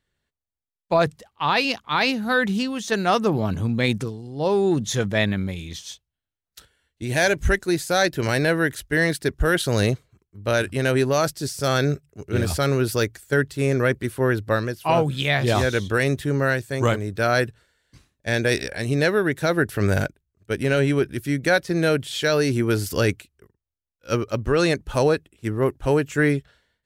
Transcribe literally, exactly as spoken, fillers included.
But I I heard he was another one who made loads of enemies. He had a prickly side to him. I never experienced it personally, but, you know, he lost his son when yeah. his son was like thirteen, right before his bar mitzvah. Oh, yes. He had a brain tumor, I think, right. when he died. And I, and he never recovered from that. But, you know, he would if you got to know Shelley, he was like a, a brilliant poet. He wrote poetry.